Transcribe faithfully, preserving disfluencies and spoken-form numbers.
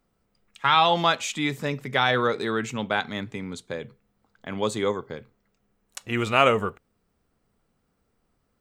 How much do you think the guy who wrote the original Batman theme was paid? And was he overpaid? He was not overpaid.